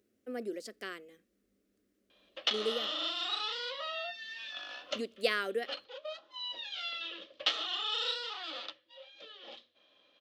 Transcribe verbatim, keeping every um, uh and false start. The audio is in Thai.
มาอยู่ราชการนะรู้หรือยังหยุดยาวด้วย